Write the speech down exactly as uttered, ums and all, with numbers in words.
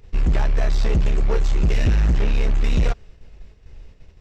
Got that shit, nigga, what you need? Me and D